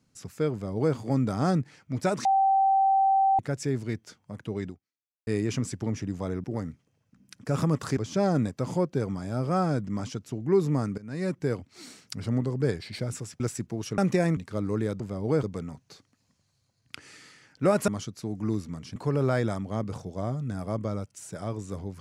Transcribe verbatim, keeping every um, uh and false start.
סופר והעורך רון דהן, מוצד אפליקציה עברית, רק תורידו. יש שם סיפורים של יובל אלבוים. ככה מתחיל בשן, נטע חוטר, מאיה ארד, משה צור גלוזמן, בין היתר. יש שם עוד הרבה, שישה עשר לסיפור של אנטי עין, נקרא לא לידו והעורך בנות. לא עצה משה צור גלוזמן, שכל הלילה אמרה בחורה, נערה בעלת שיער זהוב